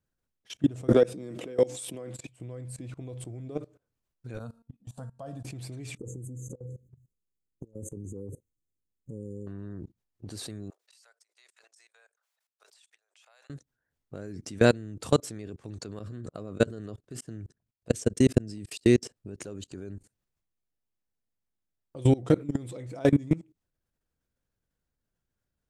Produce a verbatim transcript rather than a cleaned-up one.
Spiele vergleichst in den Playoffs, neunzig zu neunzig, hundert zu hundert. Ja. Ich sag, beide Teams sind richtig offensiv stark. Ja, finde ich auch. Ähm, deswegen, ich sag, die Defensive wird das Spiel entscheiden, weil die werden trotzdem ihre Punkte machen, aber wenn dann noch ein bisschen besser defensiv steht, wird, glaube ich, gewinnen. Also könnten wir uns eigentlich einigen,